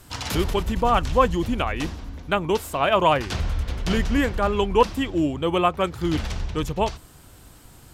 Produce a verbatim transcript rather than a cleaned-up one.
คือคนที่บ้านว่าอยู่ที่ไหนนั่งรถสายอะไรหลีกเลี่ยงการลงรถที่อู่ในเวลากลางคืนโดยเฉพาะ